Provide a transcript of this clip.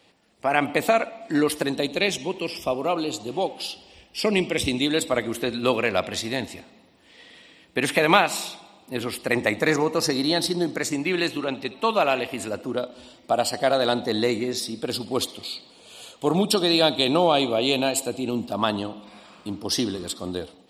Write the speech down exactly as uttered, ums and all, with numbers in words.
Para empezar, los treinta y tres votos favorables de Vox son imprescindibles para que usted logre la presidencia. Pero es que, además, esos treinta y tres votos seguirían siendo imprescindibles durante toda la legislatura para sacar adelante leyes y presupuestos. Por mucho que digan que no hay ballena, esta tiene un tamaño imposible de esconder.